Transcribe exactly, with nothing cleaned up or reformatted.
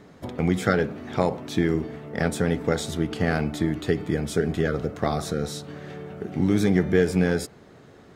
And we try to help to answer any questions we can to take the uncertainty out of the process. Losing your business,